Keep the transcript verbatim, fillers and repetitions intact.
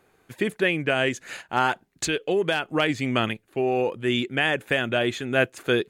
fifteen days uh, to all about raising money for the MAD Foundation. That's for